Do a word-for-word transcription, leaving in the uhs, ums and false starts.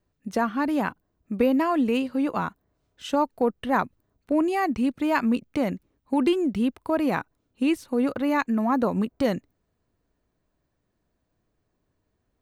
ᱡᱟᱦᱟᱸ ᱨᱮᱭᱟᱜ ᱵᱮᱱᱟᱣ ᱞᱟᱹᱭ ᱦᱳᱭᱳᱜᱼᱟ ᱥᱚᱠᱳᱴᱨᱟᱵ ᱯᱩᱱᱭᱟ ᱰᱷᱤᱯ ᱨᱮᱭᱟᱜ ᱢᱤᱫᱴᱮᱱ ᱦᱩᱰᱤᱧ ᱰᱷᱤᱯ ᱠᱚ ᱨᱮᱭᱟᱜ ᱦᱤᱸᱥ ᱦᱳᱭᱳᱜ ᱨᱮᱭᱟᱜ ᱱᱚᱣᱟ ᱫᱚ ᱢᱤᱫᱴᱮᱱ